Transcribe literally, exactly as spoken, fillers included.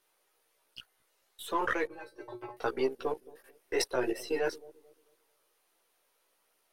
Son reglas de comportamiento establecidas